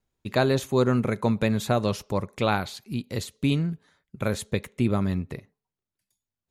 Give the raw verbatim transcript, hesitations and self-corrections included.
musicales fueron recompensados por Clash y Spin respectivamente.